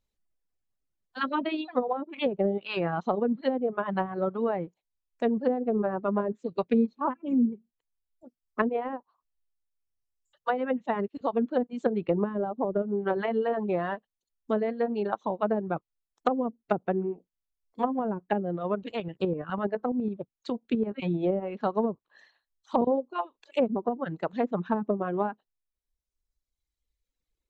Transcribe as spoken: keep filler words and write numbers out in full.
แล้วก็ได้ยินมาว่าพระเอกกับนางเอกอะเขาเป็นเพื่อนกันมานานแล้วด้วยเป็นเพื่อนกันมาประมาณสิบกว่าปีใช่อันเนี้ยไม่ได้เป็นแฟนคือเขาเป็นเพื่อนที่สนิทกันมากแล้วพอดันมาเล่นเรื่องเนี้ยมาเล่นเรื่องนี้แล้วเขาก็ดันแบบต้องมาแบบเป็นต้องมารักกันอะเนาะเป็นพระเอกนางเอกอะแล้วมันก็ต้องมีแบบจุ๊บปีอะไรอย่างเงี้ยเขาก็แบบเขาก็พระเอกเขาก็เหมือนกับให้สัมภาษณ์ประมาณว่า